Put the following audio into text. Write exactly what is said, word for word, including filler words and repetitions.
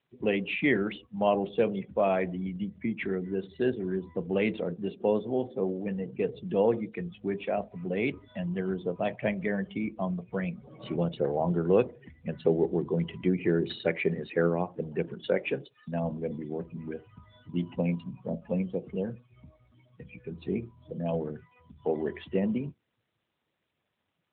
blade shears, model seventy-five, the unique feature of this scissor is the blades are disposable, so when it gets dull, you can switch out the blade, and there is a lifetime guarantee on the frame. She wants a longer look, and so what we're going to do here is section his hair off in different sections. Now I'm going to be working with V planes and front planes up there, if you can see. So now we're overextending.